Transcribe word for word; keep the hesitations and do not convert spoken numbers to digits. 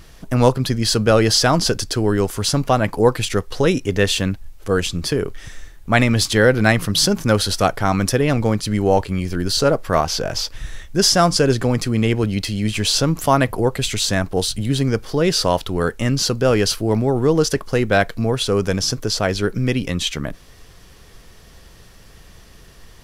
and welcome to the Sibelius Soundset tutorial for Symphonic Orchestra Play Edition version two. My name is Jared and I'm from synthgnosis dot com, and today I'm going to be walking you through the setup process. This soundset is going to enable you to use your symphonic orchestra samples using the Play software in Sibelius for a more realistic playback, more so than a synthesizer MIDI instrument.